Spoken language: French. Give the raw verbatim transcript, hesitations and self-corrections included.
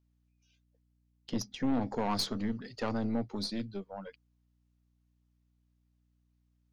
Question encore insoluble, éternellement posée devant la